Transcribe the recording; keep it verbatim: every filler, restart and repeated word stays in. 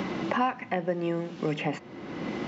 Park Avenue, Rochester.